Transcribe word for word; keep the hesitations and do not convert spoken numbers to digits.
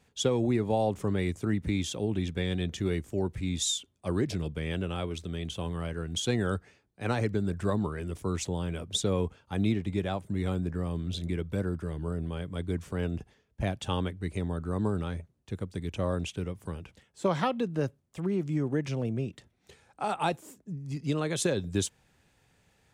So we evolved from a three-piece oldies band into a four-piece original band, and I was the main songwriter and singer, and I had been the drummer in the first lineup. So I needed to get out from behind the drums and get a better drummer, and my, my good friend Pat Tomic became our drummer, and I took up the guitar and stood up front. So how did the three of you originally meet? Uh, I, th- you know, like I said, this